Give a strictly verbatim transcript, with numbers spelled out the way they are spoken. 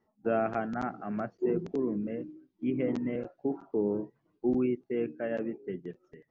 nzahana amasekurume y ihene kuko uwiteka yabitegetse